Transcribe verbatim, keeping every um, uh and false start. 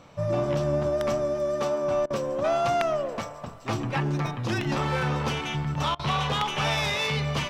got to get to you, girl. I'm on my way.